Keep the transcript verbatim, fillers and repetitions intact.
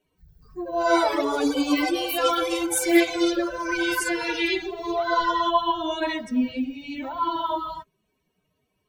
misericordia.